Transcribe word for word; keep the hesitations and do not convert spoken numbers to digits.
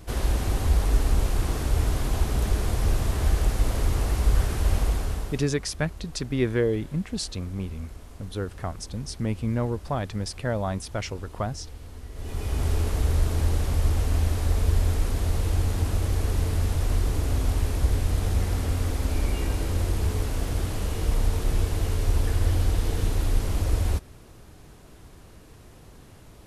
"It is expected to be a very interesting meeting," observed Constance, making no reply to Miss Caroline's special request.